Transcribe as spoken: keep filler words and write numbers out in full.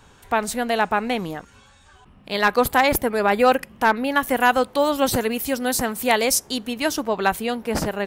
expansión de la pandemia. En la costa este, Nueva York también ha cerrado todos los servicios no esenciales y pidió a su población que se